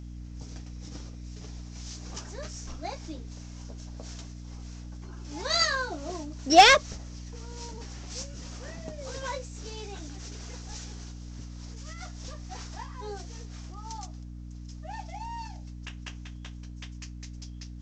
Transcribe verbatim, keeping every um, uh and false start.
It's so slippy. Whoa! Yep. What am I skating?